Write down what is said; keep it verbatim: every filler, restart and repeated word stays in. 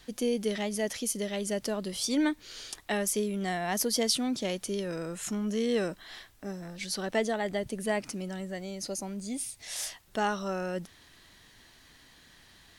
Des réalisatrices et des réalisateurs de films. Euh, c'est une euh, association qui a été euh, fondée, euh, euh, je ne saurais pas dire la date exacte, mais dans les années soixante-dix, par... Euh,